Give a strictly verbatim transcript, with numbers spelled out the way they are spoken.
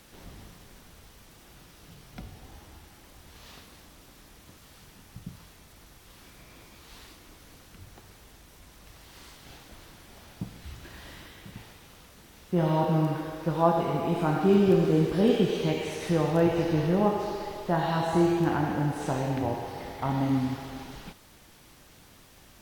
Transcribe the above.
Wir haben gerade im Evangelium den Predigtext für heute gehört. Der Herr segne an uns sein Wort. Amen.